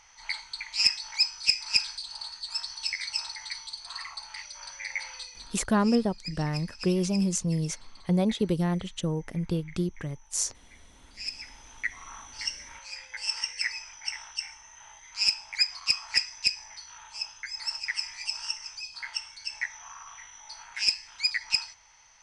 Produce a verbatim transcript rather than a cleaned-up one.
He scrambled up the bank, grazing his knees, and then she began to choke and take deep breaths.